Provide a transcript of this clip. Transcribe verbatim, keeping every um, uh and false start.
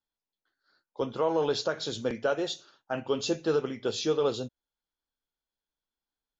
Controla les taxes meritades en concepte d'habilitació de les entitats.